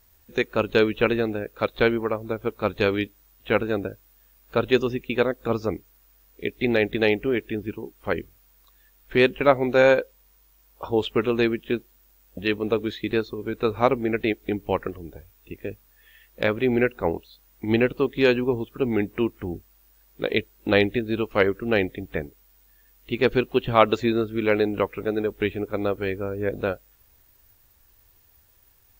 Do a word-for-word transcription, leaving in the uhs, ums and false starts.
ਤੇ ਕਰਜ਼ਾ ਵੀ ਚੜ੍ਹ ਜਾਂਦਾ ਹੈ, ਖਰਚਾ ਵੀ ਬੜਾ ਹੁੰਦਾ, ਫਿਰ ਕਰਜ਼ਾ ਵੀ ਚੜ੍ਹ ਜਾਂਦਾ ਹੈ। ਕਰਜ਼ੇ ਤੋਂ ਅਸੀਂ ਕੀ ਕਰਨਾ, Curzon eighteen ninety-nine to eighteen oh five। ਫਿਰ ਜਿਹੜਾ ਹੁੰਦਾ ਹੈ ਹੌਸਪੀਟਲ ਦੇ ਵਿੱਚ ਜੇ ਬੰਦਾ ਕੋਈ ਸੀਰੀਅਸ ਹੋਵੇ ਤਾਂ ਹਰ ਮਿੰਟ ਇੰਪੋਰਟੈਂਟ ਹੁੰਦਾ ਹੈ, ਠੀਕ ਹੈ, ਐਵਰੀ ਮਿੰਟ ਕਾਊਂਟਸ। ਮਿੰਟ ਤੋਂ ਕੀ ਆ ਜਾਊਗਾ hospital Mintu to nineteen oh five to nineteen ten, ਠੀਕ ਹੈ। ਫਿਰ ਕੁਝ ਹਾਰਡ ਡਿਸੀਜ਼ਨਸ ਵੀ ਲੈਣੇ ਨੇ, ਡਾਕਟਰ ਕਹਿੰਦੇ ਨੇ ਆਪਰੇਸ਼ਨ ਕਰਨਾ ਪਏਗਾ ਜਾਂ ਇੱਦਾਂ